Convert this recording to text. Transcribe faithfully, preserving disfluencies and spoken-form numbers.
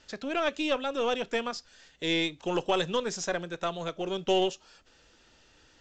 Se estuvieron aquí hablando de varios temas eh, con los cuales no necesariamente estábamos de acuerdo en todos.